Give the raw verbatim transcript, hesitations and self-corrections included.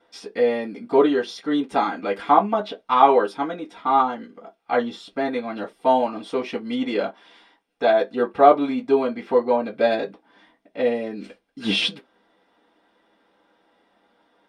and go to your screen time. Like, how much hours, how many time are you spending on your phone, on social media, that you're probably doing before going to bed? And you should